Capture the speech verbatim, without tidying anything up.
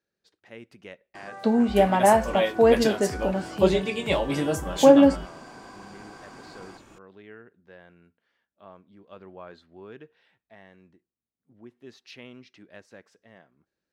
Tú llamarás a pueblos desconocidos. 個人的にはお店出すのは手段なの。With this change to エスエックスエム,